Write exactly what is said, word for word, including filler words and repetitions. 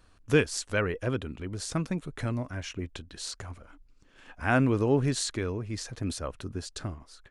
This, very evidently, was something for Colonel Ashley to discover, and with all his skill he set himself to this task.